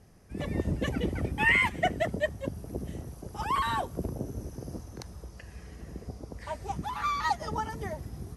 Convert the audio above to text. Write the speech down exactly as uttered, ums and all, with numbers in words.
Oh! I can't. Ah! They went under.